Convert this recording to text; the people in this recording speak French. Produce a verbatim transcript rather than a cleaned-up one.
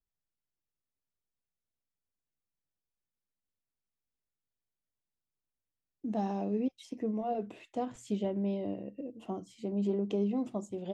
Bah oui, oui, tu sais que moi, plus tard, si jamais, euh, enfin, si jamais j'ai l'occasion, enfin, c'est vrai.